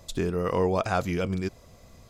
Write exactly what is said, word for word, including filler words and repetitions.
did or, or what have you. I mean, it,